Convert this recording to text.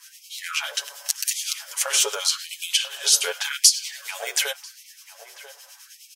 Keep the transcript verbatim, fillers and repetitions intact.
Right. The first of those is thread types. You'll need thread.